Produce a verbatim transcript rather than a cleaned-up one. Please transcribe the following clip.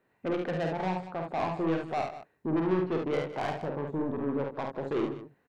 Eli sieltä raskaasta asiasta niin nyt jo tietää, että se on syntynyt jopa tosi